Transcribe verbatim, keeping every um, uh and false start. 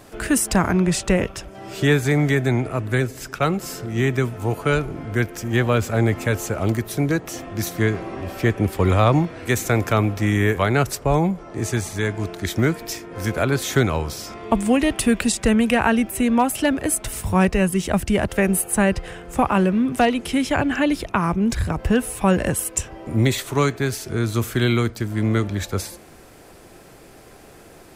Küster angestellt. Hier sehen wir den Adventskranz. Jede Woche wird jeweils eine Kerze angezündet, bis wir den vierten voll haben. Gestern kam der Weihnachtsbaum. Es ist sehr gut geschmückt. Sieht alles schön aus. Obwohl der türkischstämmige Ali C. Moslem ist, freut er sich auf die Adventszeit. Vor allem, weil die Kirche an Heiligabend rappelvoll ist. Mich freut es, so viele Leute wie möglich, dass